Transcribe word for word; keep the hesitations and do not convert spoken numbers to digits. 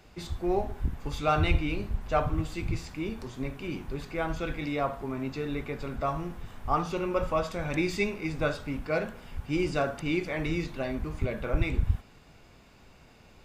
इसको फुसलाने की चापलूसी किसकी, उसने की। तो इसके आंसर के लिए आपको मैं नीचे लेके चलता हूँ। आंसर नंबर फर्स्ट है Hari Singh is the speaker, he is a thief and he is trying to flatter Anil.